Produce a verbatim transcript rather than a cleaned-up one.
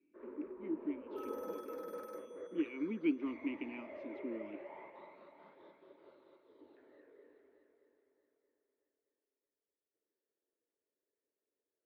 I'm pretty much sure what it is. Yeah, and we've been drunk making out since we were like